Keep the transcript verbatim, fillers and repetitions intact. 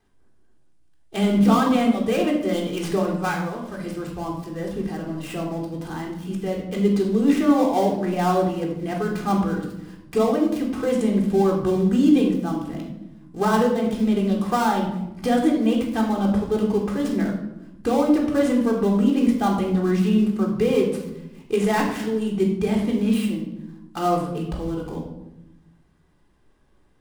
And John Daniel Davidson is going viral for his response to this. We've had him on the show multiple times. He said, in the delusional alt-reality of never-Trumpers, going to prison for believing something rather than committing a crime doesn't make someone a political prisoner. Going to prison for believing something the regime forbids is actually the definition of a political